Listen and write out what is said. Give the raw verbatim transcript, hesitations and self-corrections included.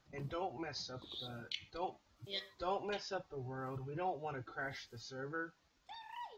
and don't mess up the don't yeah. don't mess up the world. We don't want to crash the server.